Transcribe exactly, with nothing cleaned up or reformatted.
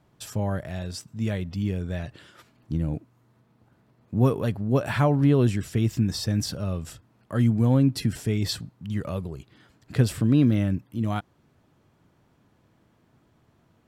as far as the idea that, you know, what, like what, how real is your faith in the sense of, are you willing to face your ugly? Because for me, man, you know, I,